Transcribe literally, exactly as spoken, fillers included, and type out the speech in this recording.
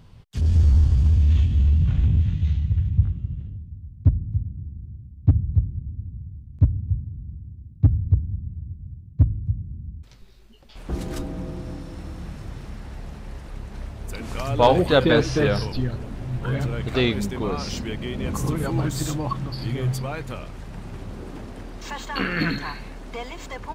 Bauch der Bestie. Regenguss. Wir gehen jetzt zu Fuß. Wie geht's weiter? Verstanden, Alter. Der Lift der